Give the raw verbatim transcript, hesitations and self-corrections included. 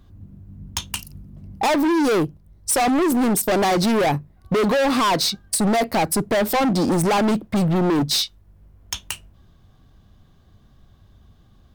Every year, some Muslims for Nigeria dey go Hajj to Mecca to perform the Islamic pilgrimage.